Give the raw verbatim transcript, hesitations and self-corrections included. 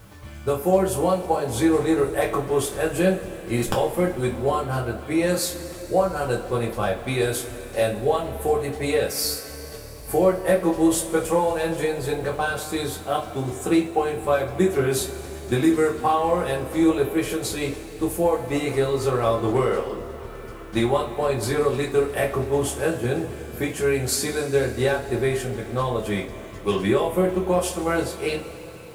The Ford's one point oh liter EcoBoost engine is offered with one hundred P S, one hundred twenty-five P S, and one hundred forty P S. Ford EcoBoost petrol engines in capacities up to three point five liters deliver power and fuel efficiency to Ford vehicles around the world. The one point oh liter EcoBoost engine, featuring cylinder deactivation technology, will be offered to customers in